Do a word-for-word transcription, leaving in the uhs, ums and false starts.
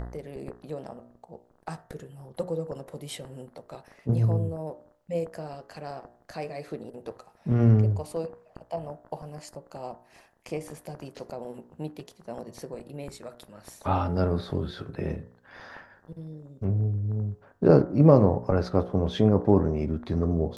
ってるようなこうアップルのどこどこのポジションとか、う日本ん、のメーカーから海外赴任とか、う結ん、構そういう方のお話とかケーススタディとかも見てきてたのですごいイメージ湧きます。ああ、なるほど、そうですよね。うん。うん、じゃあ、今の、あれですか、そのシンガポールにいるっていうのも、